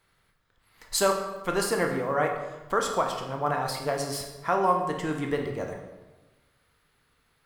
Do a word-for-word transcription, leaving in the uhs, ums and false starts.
So for this interview, all right, first question I want to ask you guys is, how long have the two of you been together?